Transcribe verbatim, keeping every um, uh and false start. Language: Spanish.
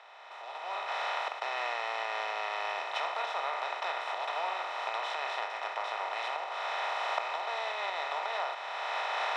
Fútbol, eh, yo personalmente el fútbol, no sé si a ti te pasa lo mismo, no me, no me